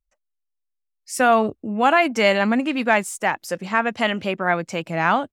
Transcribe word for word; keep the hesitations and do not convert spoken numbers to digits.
So what I did, I'm going to give you guys steps. So if you have a pen and paper, I would take it out.